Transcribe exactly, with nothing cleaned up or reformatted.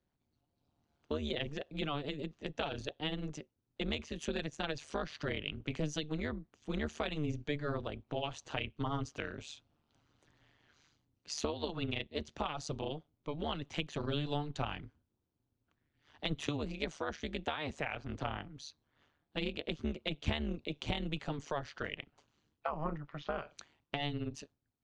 Well, yeah, exa you know, it, it, it does, and it makes it so that it's not as frustrating because, like, when you're when you're fighting these bigger, like, boss type monsters, soloing it, it's possible, but one, it takes a really long time, and two, it can get frustrating. You could die a thousand times. Like, it, it can it can it can become frustrating. Oh, one hundred percent. And